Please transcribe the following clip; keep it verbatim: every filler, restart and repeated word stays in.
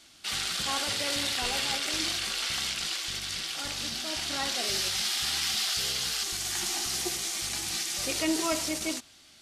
सारा तेल मसाला डाल देंगे और इसको फ्राई करेंगे। चिकन को अच्छे से